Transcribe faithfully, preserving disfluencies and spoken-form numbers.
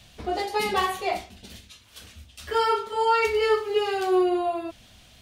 Put the toy in the basket. Good boy, Blue Blue.